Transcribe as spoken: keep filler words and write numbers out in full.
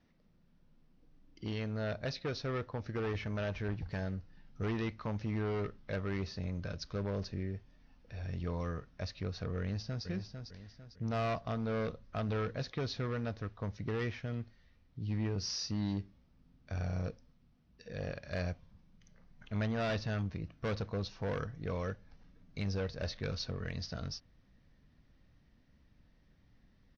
In uh, S Q L Server Configuration Manager, you can really configure everything that's global to uh, your S Q L Server instances. For instance, for instance. Now, under under S Q L Server Network Configuration, you will see uh, a, a menu item with protocols for your insert S Q L Server instance.